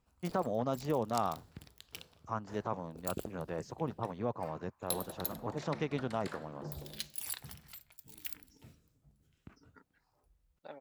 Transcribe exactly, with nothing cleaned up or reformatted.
多分同じような感じで多分やってるので、そこに多分違和感は絶対私は、私の経験上ないと思います。